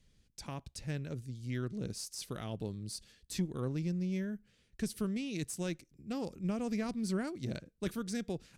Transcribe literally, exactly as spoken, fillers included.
top ten of the year lists for albums too early in the year. Because for me, it's like, no, not all the albums are out yet. Like, for example,